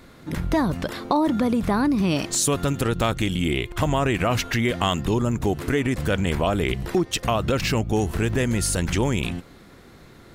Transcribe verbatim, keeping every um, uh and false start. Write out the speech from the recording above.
तप और बलिदान है। स्वतंत्रता के लिए हमारे राष्ट्रीय आंदोलन को प्रेरित करने वाले उच्च आदर्शों को हृदय में संजोएं।